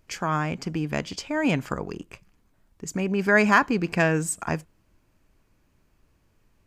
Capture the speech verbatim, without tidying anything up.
try to be vegetarian for a week. This made me very happy because I've